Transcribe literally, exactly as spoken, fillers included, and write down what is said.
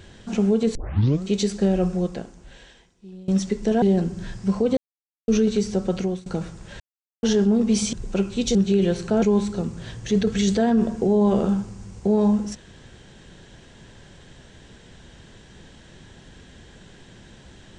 Проводится практическая работа. Инспектора выходят на жительство подростков. Также мы беседуем практически неделю с подростком, предупреждаем о, о